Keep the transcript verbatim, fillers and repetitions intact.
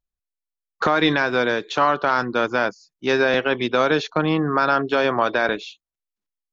کاری نداره، چهار تا اندازه‌س. یه دقیقه بیدارش کنین، منم جای مادرش.